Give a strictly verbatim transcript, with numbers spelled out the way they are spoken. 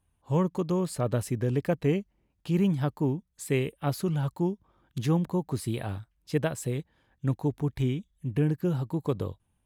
ᱦᱚᱲ ᱠᱚᱫᱚ ᱥᱟᱫᱟᱥᱤᱫᱟᱹ ᱞᱮᱠᱟᱛᱮ ᱠᱤᱨᱤᱧ ᱦᱟᱠᱩ ᱥᱮ ᱟᱹᱥᱩᱞ ᱦᱟᱠᱩ ᱡᱚᱢ ᱠᱚ ᱠᱩᱥᱤᱭᱟᱜᱼᱟ ᱾ ᱪᱮᱫᱟᱜ ᱥᱮ ᱱᱩᱠᱩ ᱯᱩᱴᱷᱤ ᱰᱟᱹᱲᱠᱟᱹ ᱦᱟᱠᱩ ᱠᱚᱫᱚ